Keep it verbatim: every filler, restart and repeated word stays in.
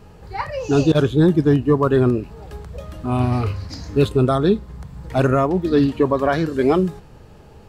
Nanti hari Senin kita coba dengan uh, Des Nandali. Hari Rabu kita coba terakhir dengan